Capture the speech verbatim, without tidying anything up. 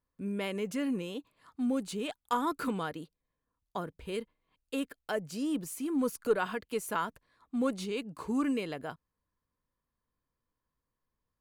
Manager نے مجھے آنکھ ماری اور پھر ایک عجیب سی مسکراہٹ کے ساتھ مجھے گھورنے لگا۔